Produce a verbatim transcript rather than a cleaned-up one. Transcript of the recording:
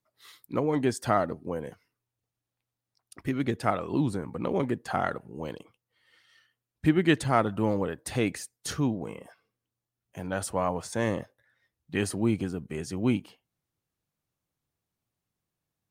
No one gets tired of winning. People get tired of losing, but no one gets tired of winning. People get tired of doing what it takes to win. And that's why I was saying this week is a busy week.